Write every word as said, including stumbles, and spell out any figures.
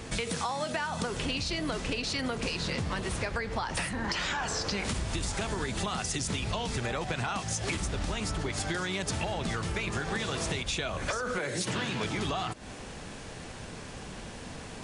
It's all about location, location, location on Discovery Plus. Fantastic. Discovery Plus is the ultimate open house. It's the place to experience all your favorite real estate shows. Perfect. Stream what you love.